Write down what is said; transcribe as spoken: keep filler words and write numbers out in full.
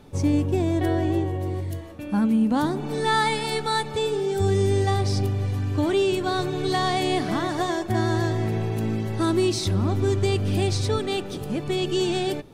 জেগে রই আমি বাংলায় মাতি উল্লাসে করি বাংলায় হাহাকার আমি সব দেখে শুনে খেপে গিয়ে